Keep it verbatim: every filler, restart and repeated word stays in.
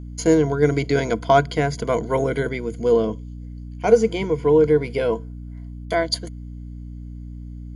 And we're going to be doing a podcast about roller derby with Willow. How does a game of roller derby go? Starts with